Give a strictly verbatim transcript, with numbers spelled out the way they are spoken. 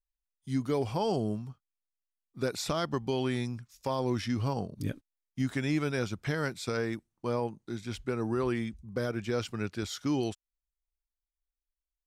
you go home, that cyberbullying follows you home. Yep. You can even, as a parent, say, well, there's just been a really bad adjustment at this school.